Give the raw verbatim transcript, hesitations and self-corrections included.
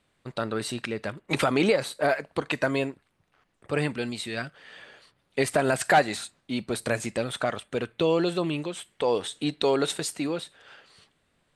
montando bicicleta. Y familias, ah, porque también, por ejemplo, en mi ciudad están las calles y pues transitan los carros, pero todos los domingos, todos, y todos los festivos